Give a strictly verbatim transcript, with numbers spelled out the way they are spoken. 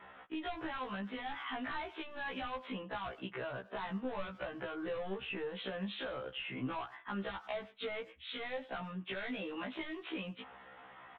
听众朋友，我们今天很开心呢，邀请到一个在墨尔本的留学生社群哦，他们叫 S J Share Some Journey。我们先请